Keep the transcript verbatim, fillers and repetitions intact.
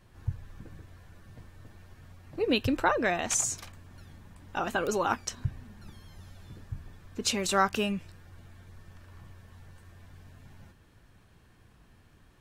We're making progress. Oh, I thought it was locked. The chair's rocking.